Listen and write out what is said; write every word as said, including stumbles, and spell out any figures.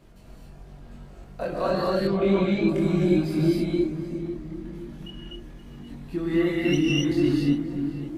Q A